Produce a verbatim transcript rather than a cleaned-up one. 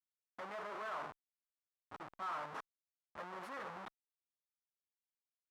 I never will, he paused, and resumed,